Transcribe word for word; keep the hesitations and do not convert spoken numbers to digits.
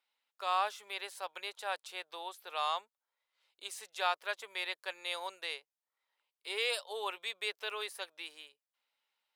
काश मेरे सभनें शा अच्छे दोस्त राम इस जातरा च मेरे कन्नै होंदे। एह् होर बी बेहतर होई सकदी ही।